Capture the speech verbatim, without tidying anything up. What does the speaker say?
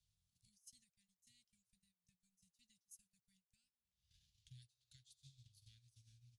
et aussi de qualité, qui ont fait des, des bonnes études et qui savent de quoi ils parlent. Това е качествено образование, за да